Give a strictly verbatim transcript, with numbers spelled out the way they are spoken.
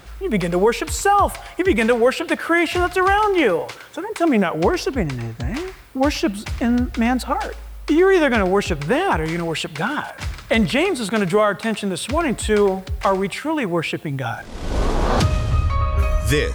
You begin to worship self. You begin to worship the creation that's around you. So don't tell me you're not worshiping anything. Worship's in man's heart. You're either going to worship that or you're going to worship God. And James is going to draw our attention this morning to, are we truly worshiping God? This